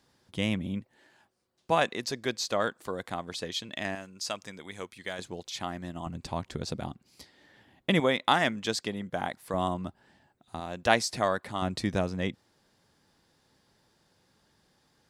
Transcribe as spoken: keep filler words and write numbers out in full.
gaming. But it's a good start for a conversation and something that we hope you guys will chime in on and talk to us about. Anyway, I am just getting back from uh, Dice Tower Con two thousand eight.